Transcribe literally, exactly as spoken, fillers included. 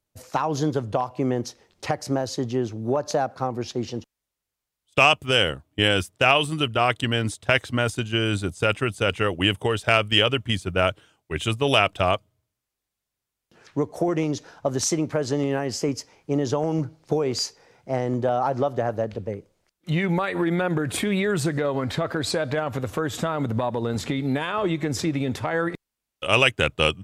thousands of documents, text messages, WhatsApp conversations. Stop there. He has thousands of documents, text messages, et cetera, et cetera. We, of course, have the other piece of that, which is the laptop. Recordings of the sitting president of the United States in his own voice, and uh, I'd love to have that debate. You might remember two years ago when Tucker sat down for the first time with Bob Alinsky. Now you can see the entire... I like that. The,